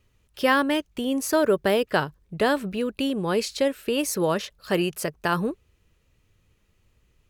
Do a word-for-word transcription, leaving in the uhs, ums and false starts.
क्या मैं तीन सौ रुपये का Dove beauty moisture face wash खरीद सकता हूँ?